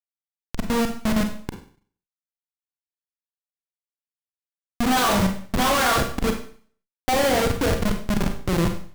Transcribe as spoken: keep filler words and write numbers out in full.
Não, não é.